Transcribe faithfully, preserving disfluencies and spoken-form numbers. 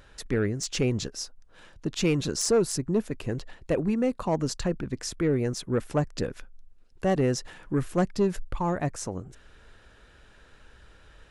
experience changes. The change is so significant that we may call this type of experience reflective. That is, reflective par excellence.